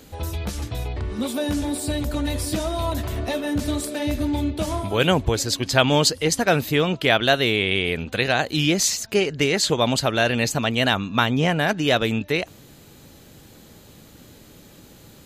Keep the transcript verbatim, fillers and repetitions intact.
Nos vemos en conexión, eventos pega un montón. Bueno, pues escuchamos esta canción que habla de entrega y es que de eso vamos a hablar en esta mañana. Mañana, día veinte...